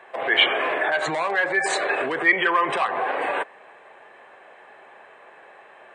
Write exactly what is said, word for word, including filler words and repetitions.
As long as it's within your own tongue.